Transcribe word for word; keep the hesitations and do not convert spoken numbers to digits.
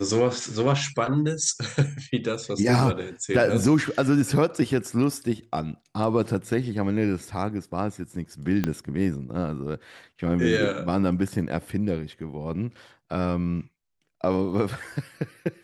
Sowas, sowas Spannendes wie das, was du Ja, gerade erzählt da, hast. so, sch- also das hört sich jetzt lustig an, aber tatsächlich am Ende des Tages war es jetzt nichts Wildes gewesen. Ne? Also ich meine, wir Ja. waren da ein bisschen erfinderisch geworden. Ähm, aber